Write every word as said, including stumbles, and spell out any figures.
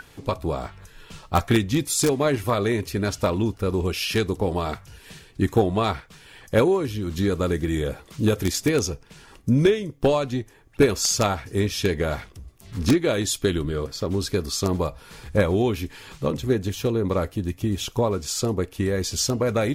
O patuá. Acredito ser o mais valente nesta luta do rochedo com o mar. E com o mar, é hoje o dia da alegria. E a tristeza nem pode pensar em chegar. Diga aí, espelho meu, essa música é do samba, é hoje. De onde vem? Deixa eu lembrar aqui de que escola de samba que é esse samba. É da